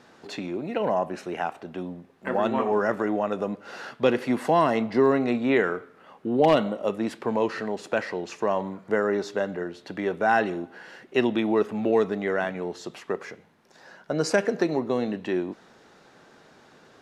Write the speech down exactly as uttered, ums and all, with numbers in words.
to you. You don't obviously have to do every one, one or every one of them, but if you find during a year one of these promotional specials from various vendors to be of value, it'll be worth more than your annual subscription. And the second thing we're going to do